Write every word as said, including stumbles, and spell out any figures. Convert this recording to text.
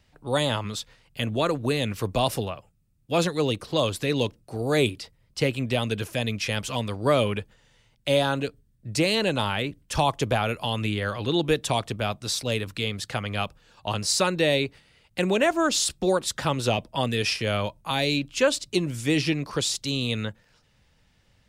Rams, and what a win for Buffalo. Wasn't really close. They looked great taking down the defending champs on the road. And Dan and I talked about it on the air a little bit, talked about the slate of games coming up on Sunday. And whenever sports comes up on this show, I just envision Christine